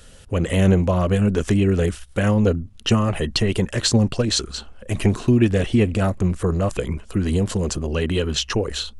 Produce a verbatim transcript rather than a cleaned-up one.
When Anne and Bob entered the theater, they found that John had taken excellent places and concluded that he had got them for nothing through the influence of the lady of his choice.